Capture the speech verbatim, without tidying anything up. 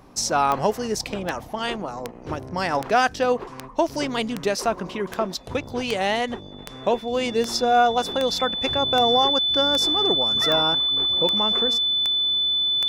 Um, hopefully this came out fine while my, my Elgato. Hopefully my new desktop computer comes quickly, and hopefully this uh, Let's Play will start to pick up uh, along with uh, some other ones. Uh, Pokemon Crystal.